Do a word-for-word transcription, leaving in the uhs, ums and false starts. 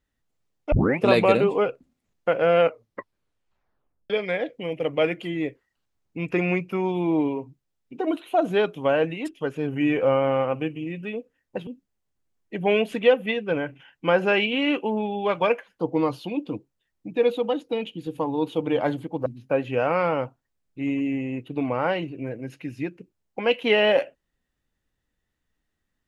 O Ele é trabalho grande? é, é, é, né? É um trabalho que não tem muito, não tem muito o que fazer. Tu vai ali, tu vai servir a, a bebida e, e vão seguir a vida, né? Mas aí, o, agora que você tocou no assunto, me interessou bastante que você falou sobre as dificuldades de estagiar e tudo mais, né, nesse quesito. Como é que é